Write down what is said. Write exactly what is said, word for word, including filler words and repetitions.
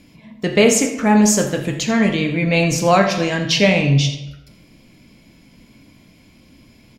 The basic premise of the fraternity remains largely unchanged.